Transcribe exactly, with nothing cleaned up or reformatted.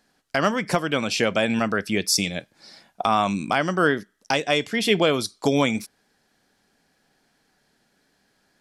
I remember we covered it on the show, but I didn't remember if you had seen it. Um, I remember I, I appreciate what it was going for.